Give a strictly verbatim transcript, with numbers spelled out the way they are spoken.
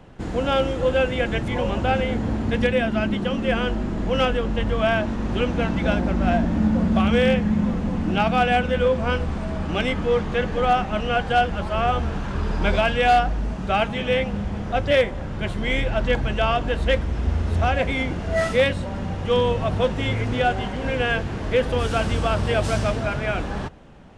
ਉਹਨਾਂ ਨੂੰ ਉਹਦੇ ਦੀ ਆਇਡੈਂਟੀ ਨੂੰ ਮੰਨਦਾ ਨਹੀਂ ਅਤੇ ਜਿਹੜੇ ਆਜ਼ਾਦੀ ਚਾਹੁੰਦੇ ਹਨ ਉਹਨਾਂ ਦੇ ਉੱਤੇ ਜੋ ਹੈ ਜ਼ੁਲਮ ਕਰਨ ਦੀ ਗੱਲ ਕਰਦਾ ਹੈ। ਭਾਵੇਂ ਨਾਗਾਲੈਂਡ ਦੇ ਲੋਕ ਹਨ, ਮਨੀਪੁਰ, ਤ੍ਰਿਪੁਰਾ, ਅਰੁਣਾਚਲ, ਅਸਾਮ, ਮੇਘਾਲਿਆ, ਦਾਰਜੀਲਿੰਗ ਅਤੇ ਕਸ਼ਮੀਰ ਅਤੇ ਪੰਜਾਬ ਦੇ ਸਿੱਖ ਸਾਰੇ ਹੀ ਇਸ ਜੋ ਅਖੌਤੀ ਇੰਡੀਆ ਦੀ ਯੂਨੀਅਨ ਹੈ ਇਸ ਤੋਂ ਆਜ਼ਾਦੀ ਵਾਸਤੇ ਆਪਣਾ ਕੰਮ ਕਰ ਰਹੇ ਹਨ।